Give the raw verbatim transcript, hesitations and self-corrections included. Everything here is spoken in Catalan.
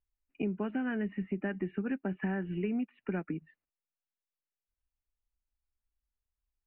imposa la necessitat de sobrepassar els límits propis.